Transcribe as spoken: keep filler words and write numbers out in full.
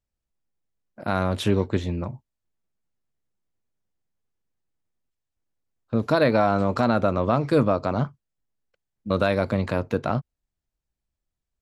あの、中国人の。彼があの、カナダのバンクーバーかなの大学に通ってた。